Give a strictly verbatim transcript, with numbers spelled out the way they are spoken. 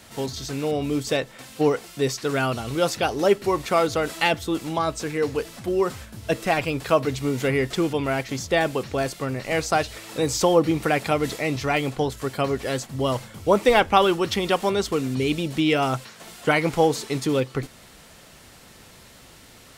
It's just a normal moveset for this Duraludon. We also got Life Orb Charizard, an absolute monster here with four attacking coverage moves right here. Two of them are actually Stab with Blast Burn and Air Slash, and then Solar Beam for that coverage, and Dragon Pulse for coverage as well. One thing I probably would change up on this would maybe be uh, Dragon Pulse into like